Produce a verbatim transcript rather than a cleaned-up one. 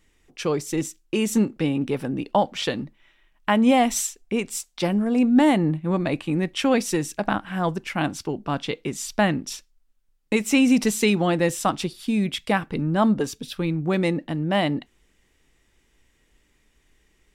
Choices isn't being given the option. And yes, it's generally men who are making the choices about how the transport budget is spent. It's easy to see why there's such a huge gap in numbers between women and men.